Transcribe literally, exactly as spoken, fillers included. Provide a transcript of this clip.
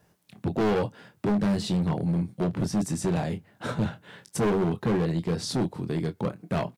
不过不用担心哈，我们我不是只是来呵呵做我个人一个诉苦的一个管道，